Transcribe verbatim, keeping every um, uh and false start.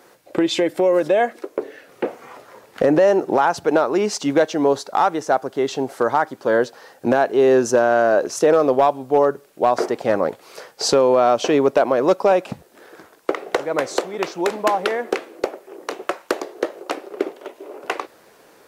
Pretty straightforward there. And then last but not least, you've got your most obvious application for hockey players, and that is uh, standing on the wobble board while stick handling. So uh, I'll show you what that might look like. I've got my Swedish wooden ball here.